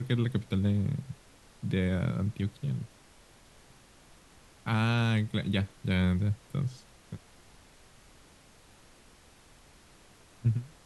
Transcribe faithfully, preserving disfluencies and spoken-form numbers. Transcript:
que era la capital de, de Antioquia. Ah, ya, ya, ya, entonces. Uh-huh.